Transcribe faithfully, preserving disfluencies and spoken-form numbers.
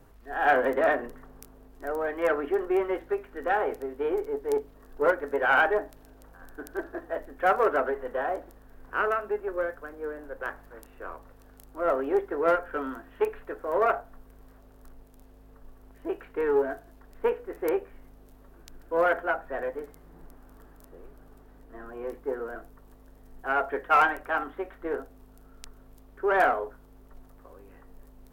No, they don't. Nowhere near. We shouldn't be in this fix today if it did, if it worked a bit harder. That's the troubles of it today. How long did you work when you were in the blacksmith shop? Well, we used to work from six to four, six to uh, six to six, four o'clock Saturdays. See? And we used to, uh, after time it comes six to twelve.